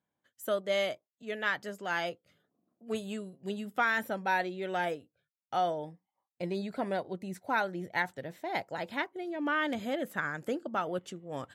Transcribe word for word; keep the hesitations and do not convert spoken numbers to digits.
so that you're not just like, when you when you find somebody, you're like, oh, and then you coming up with these qualities after the fact. Like, have it in your mind ahead of time. Think about what you want.